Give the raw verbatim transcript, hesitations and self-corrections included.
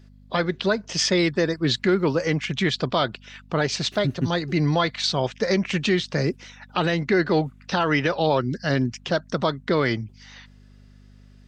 I would like to say that it was Google that introduced the bug, but I suspect it might have been Microsoft that introduced it, and then Google carried it on and kept the bug going.